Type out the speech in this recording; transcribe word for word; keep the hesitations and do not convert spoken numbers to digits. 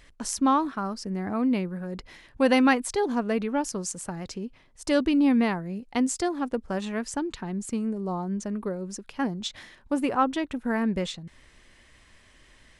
A small house in their own neighbourhood, where they might still have Lady Russell's society, still be near Mary, and still have the pleasure of sometimes seeing the lawns and groves of Kellynch, was the object of her ambition.